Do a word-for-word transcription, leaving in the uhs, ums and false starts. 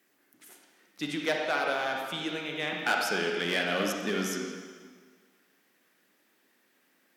Did you get that uh, feeling again? Absolutely, yeah. No, it was, it was